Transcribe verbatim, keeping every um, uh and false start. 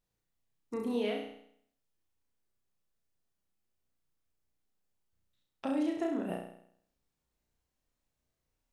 Niye? Öyle deme.